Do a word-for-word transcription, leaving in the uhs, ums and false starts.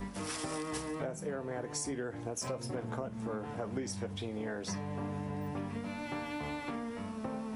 That's aromatic cedar. That stuff's been cut for at least fifteen years.